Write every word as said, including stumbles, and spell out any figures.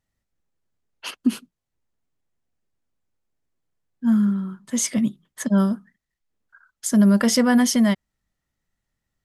ああ、確かに。その、その昔話内